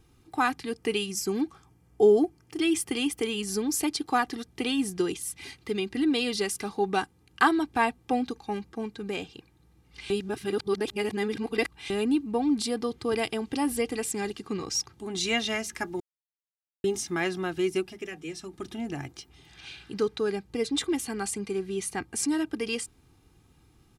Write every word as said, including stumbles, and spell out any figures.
quatro três um ou três três três um, sete quatro três dois. Também pelo e-mail jessica arroba amapar ponto com ponto br. Bom dia, doutora. É um prazer ter a senhora aqui conosco. Bom dia, Jéssica. Bom dia, mais uma vez. Eu que agradeço a oportunidade. E, doutora, para a gente começar a nossa entrevista, a senhora poderia